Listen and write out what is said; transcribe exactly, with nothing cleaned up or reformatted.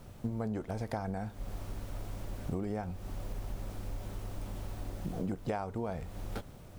มันหยุดราชการนะรู้หรือยังหยุดยาวด้วย